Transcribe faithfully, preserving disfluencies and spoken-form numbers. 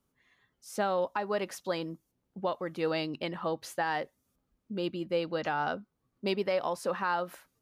So I would explain what we're doing in hopes that maybe they would, uh, maybe they also have